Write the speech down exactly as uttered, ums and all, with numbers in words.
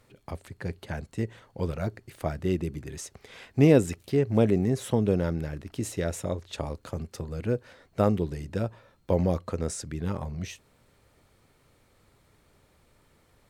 Afrika kenti olarak ifade edebiliriz. Ne yazık ki Mali'nin son dönemlerdeki siyasal çalkantılarından dolayı da Bamako nasibini almış